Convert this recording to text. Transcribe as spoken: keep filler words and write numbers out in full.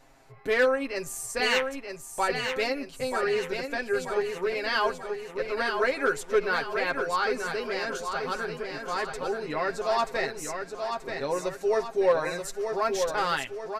buried and sacked by Ben Kingery as the defenders go three and out, yet the Red Raiders could not capitalize. They managed just one hundred fifty-five total yards of offense. Go to the fourth quarter, and it's crunch time.